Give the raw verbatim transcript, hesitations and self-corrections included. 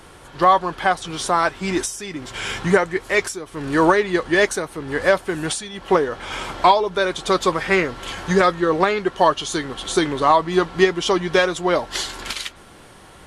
driver and passenger side heated seatings. You have your X F M, your radio, your X F M, your F M, your C D player, all of that at your touch of a hand. You have your lane departure signals. Signals. I'll be, be able to show you that as well.